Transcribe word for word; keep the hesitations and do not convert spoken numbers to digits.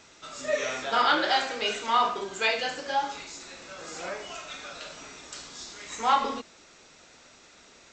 Don't underestimate small boobs, right, Jessica? Small boobs.